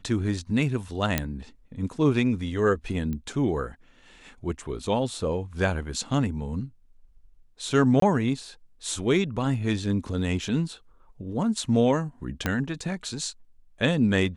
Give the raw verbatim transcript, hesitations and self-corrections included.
to his native land, including the European tour, which was also that of his honeymoon, Sir Maurice, swayed by his inclinations, once more returned to Texas and made